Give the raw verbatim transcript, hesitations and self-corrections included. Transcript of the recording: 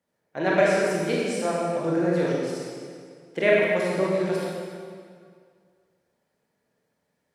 Она просила свидетельства о благонадежности, требовав после долгих рассуждений